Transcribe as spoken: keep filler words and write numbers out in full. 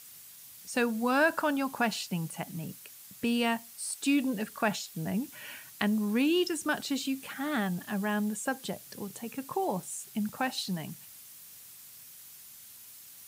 So work on your questioning technique. Be a student of questioning and read as much as you can around the subject or take a course in questioning.